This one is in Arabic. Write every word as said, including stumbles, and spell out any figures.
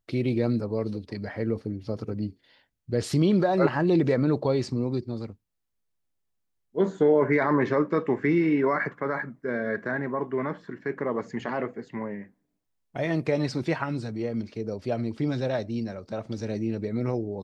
كيري جامده برضو، بتبقى حلوه في الفتره دي. بس مين بقى المحل اللي بيعمله كويس من وجهة نظرك؟ بص، هو في عم شلتت، وفي واحد فتح آه، تاني برضو نفس الفكرة، بس مش عارف اسمه ايه. ايا كان اسمه، في حمزه بيعمل كده، وفي عم في مزارع دينا، لو تعرف مزارع دينا بيعملوا